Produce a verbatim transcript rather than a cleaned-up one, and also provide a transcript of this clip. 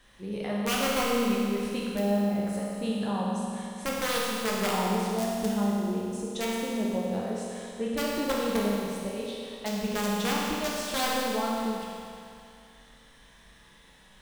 And mother tongue you speak well, except feet arms, separated from the eyes, left behind the wings, adjusting the bongos, returned to the middle of the stage and began jumping and straddling one foot